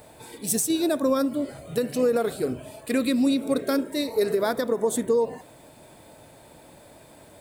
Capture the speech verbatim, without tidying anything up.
y se siguen aprobando dentro de la región. Creo que es muy importante el debate a propósito